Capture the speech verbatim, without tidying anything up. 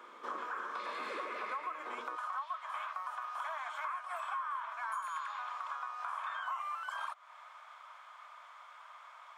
Don't look at me. Don't look at me.